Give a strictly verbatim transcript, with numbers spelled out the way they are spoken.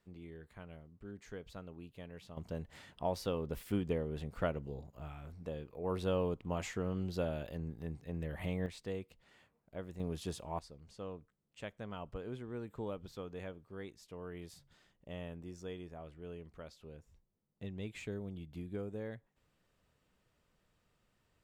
into your kind of brew trips on the weekend or something. Also, the food there was incredible. Uh, the orzo with mushrooms uh, and, and, and their hanger steak, everything was just awesome. So check them out. But it was a really cool episode. They have great stories, and these ladies I was really impressed with. And make sure when you do go there,